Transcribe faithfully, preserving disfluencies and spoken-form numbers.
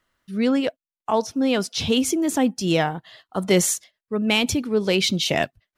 really ultimately I was chasing this idea of this romantic relationship